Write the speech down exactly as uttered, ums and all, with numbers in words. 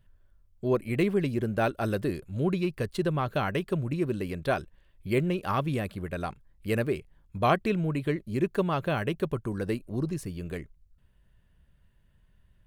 ஓர் இடைவெளி இருந்தால் அல்லது மூடியை கச்சிதமாக அடைக்க முடியவில்லை என்றால் எண்ணெய் ஆவியாகி விடலாம், எனவே பாட்டில் மூடிகள் இறுக்கமாக அடைக்கப்பட்டுள்ளதை உறுதி செய்யுங்கள்.